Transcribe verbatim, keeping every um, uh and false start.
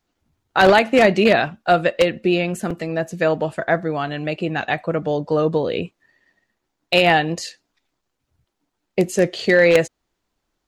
I like the idea of it being something that's available for everyone and making that equitable globally. And it's a curious